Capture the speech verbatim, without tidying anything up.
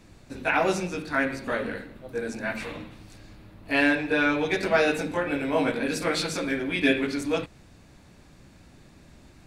thousands of times brighter than is natural. And uh, we'll get to why that's important in a moment. I just want to show something that we did, which is look